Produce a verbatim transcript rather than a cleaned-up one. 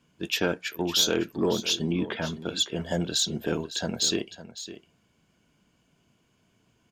The church also launched a new campus in Hendersonville, Tennessee.